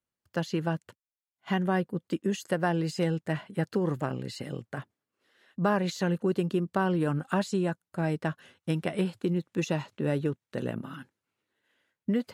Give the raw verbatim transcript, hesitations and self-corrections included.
kohtasivat, hän vaikutti ystävälliseltä ja turvalliselta. Baarissa oli kuitenkin paljon asiakkaita, enkä ehtinyt pysähtyä juttelemaan. Nyt